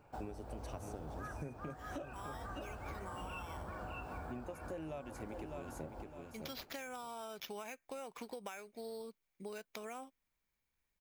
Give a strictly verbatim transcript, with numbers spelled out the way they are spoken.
보면서 좀 잤어요 저는. 아 그렇구나. 인터스텔라를 재밌게 보였어요. 재밌게 보였어요. 인터스텔라 좋아했고요. 그거 말고 뭐였더라?